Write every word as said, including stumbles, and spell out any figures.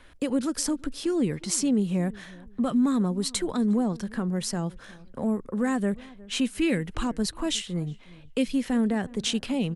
It would look so peculiar to see me here, but Mama was too unwell to come herself, or rather, she feared Papa's questioning if he found out that she came.